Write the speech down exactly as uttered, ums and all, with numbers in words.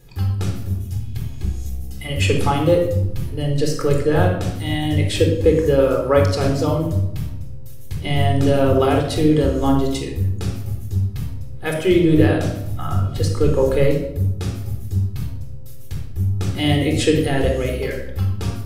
and it should find it. And then just click that, and it should pick the right time zone and uh, latitude and longitude. After you do that, uh, just click OK, and it should add it right here.